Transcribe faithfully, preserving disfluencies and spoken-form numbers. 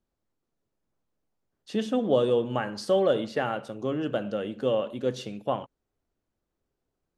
其实我有满搜了一下整个日本的一个一个情况，